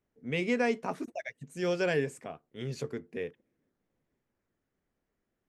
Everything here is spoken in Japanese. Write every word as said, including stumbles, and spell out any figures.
めげないタフさが必要じゃないですか、飲食って。